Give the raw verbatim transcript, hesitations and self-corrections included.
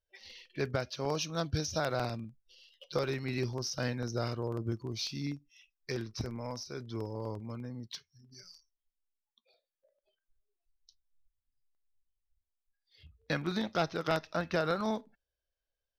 به بچه هاش میگن پسرم داری میری حسین زهرا رو بکشی، التماس دعا، ما نمیتونیم بیا. امروز این قطع قطعا کردن و